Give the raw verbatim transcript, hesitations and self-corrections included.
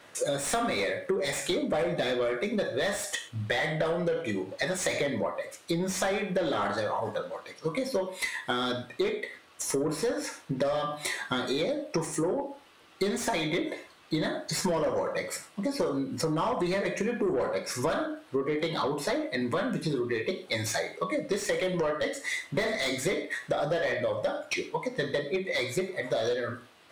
uh, some air to escape while diverting the rest back down the tube as a second vortex inside the larger outer vortex. Okay, so uh, it forces the uh, air to flow inside it in a smaller vortex. Okay, so so now we have actually two vortex, one rotating outside and one which is rotating inside. Okay, this second vortex then exit the other end of the tube. Okay, then, then it exit at the other end